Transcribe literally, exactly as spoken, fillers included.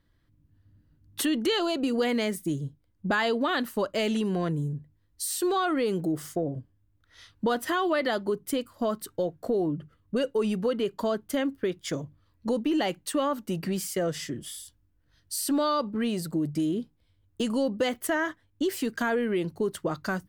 Today wey be Wednesday, by one for early morning, small rain go fall. But how weather go take hot or cold wey oyibo dey call temperature go be like twelve degrees Celsius. Small breeze go dey. E go better if you carry raincoat waka